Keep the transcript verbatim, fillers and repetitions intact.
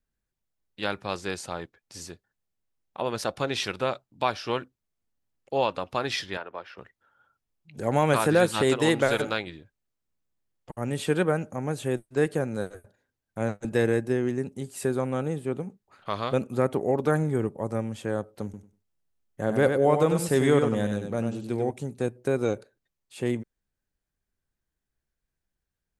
yelpazeye sahip dizi. Ama mesela Punisher'da başrol o adam. Punisher yani başrol. Ama mesela Sadece zaten onun şeyde ben üzerinden gidiyor. Punisher'ı ben ama şeydeyken de yani Daredevil'in ilk sezonlarını izliyordum. Haha. Ben zaten oradan görüp adamı şey yaptım. Yani Yani ve ve o o adamı adamı seviyorum seviyorum yani. yani. Bence Bence The The Walking Dead'te de şey